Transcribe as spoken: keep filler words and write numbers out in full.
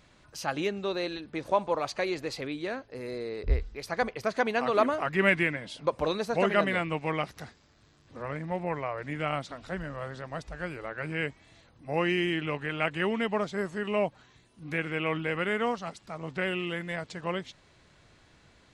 saliendo del Pizjuán por las calles de Sevilla. Eh, eh, ¿está, ¿Estás caminando, aquí, Lama? Aquí me tienes. ¿Por dónde estás Voy caminando? Voy caminando por las calles. Ahora mismo por la avenida San Jaime, me parece que se llama esta calle. La calle, voy, lo que la que une, por así decirlo, desde los Lebreros hasta el Hotel N H Collection.